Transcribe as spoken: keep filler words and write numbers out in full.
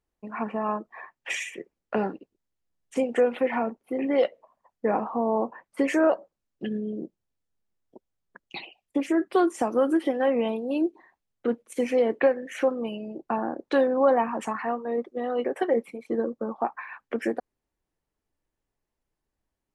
你好像是嗯，竞争非常激烈，然后其实嗯，其实做想做咨询的原因，不，其实也更说明，呃，对于未来好像还有没有没有一个特别清晰的规划，不知道。